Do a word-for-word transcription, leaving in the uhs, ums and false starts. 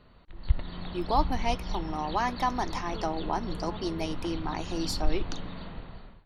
如果佢喺銅鑼灣金文泰道搵唔到便利店買汽水